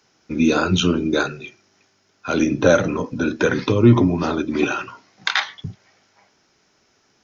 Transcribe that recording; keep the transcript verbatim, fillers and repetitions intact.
Via Angelo Inganni, all'interno del territorio comunale di Milano.